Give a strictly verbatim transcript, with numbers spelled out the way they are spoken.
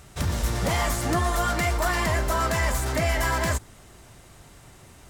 Desnudo mi cuerpo, vestida de